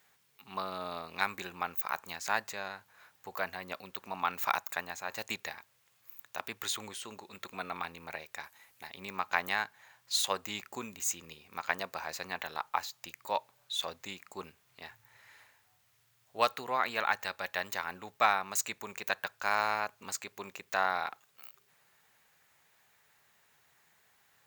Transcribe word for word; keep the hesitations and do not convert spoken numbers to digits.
mengambil manfaatnya saja, bukan hanya untuk memanfaatkannya saja, tidak, tapi bersungguh-sungguh untuk menemani mereka. Nah, ini makanya sodikun di sini, makanya bahasanya adalah asdiko sodikun, ya. Watura'iyal adaba, dan jangan lupa meskipun kita dekat, meskipun kita